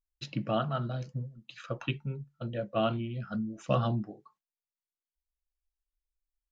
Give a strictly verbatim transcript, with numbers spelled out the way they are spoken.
Die Bahnanlagen und die Fabriken an der Bahnlinie Hannover–Hamburg.